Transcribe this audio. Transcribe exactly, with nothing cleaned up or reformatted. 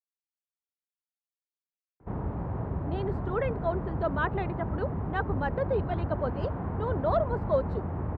నేను స్టూడెంట్ కౌన్సిల్తో మాట్లాడేటప్పుడు నాకు మద్దతు ఇవ్వలేకపోతే నువ్వు నోరు మూసుకోవచ్చు.